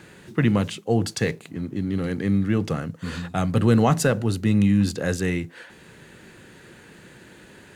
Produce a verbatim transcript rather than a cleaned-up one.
pretty much old tech in, in you know in, in real time. Mm-hmm. Um, but when WhatsApp was being used as a